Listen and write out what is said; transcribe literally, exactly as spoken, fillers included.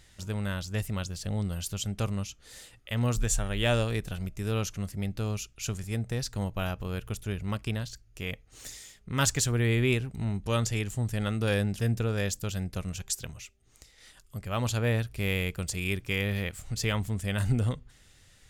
de unas décimas de segundo en estos entornos, hemos desarrollado y transmitido los conocimientos suficientes como para poder construir máquinas que, más que sobrevivir, puedan seguir funcionando dentro de estos entornos extremos. Aunque vamos a ver que conseguir que sigan funcionando